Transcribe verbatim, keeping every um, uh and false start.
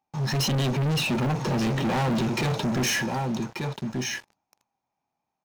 Voici les vignes suivantes avec la de Kurt Busch, la de Kurt Busch.